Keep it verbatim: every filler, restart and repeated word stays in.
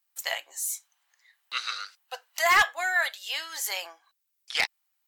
things. Mm-hmm. But that word, using... Yeah.